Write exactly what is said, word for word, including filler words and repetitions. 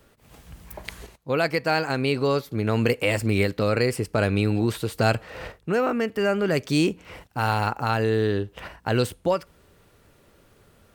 Hola, ¿qué tal amigos? Mi nombre es Miguel Torres y es para mí un gusto estar nuevamente dándole aquí a, al, a los podcasts